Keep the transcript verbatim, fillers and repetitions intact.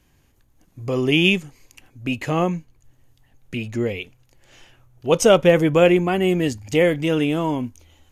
Believe, become, be great. What's up, everybody? My name is Derek DeLeon.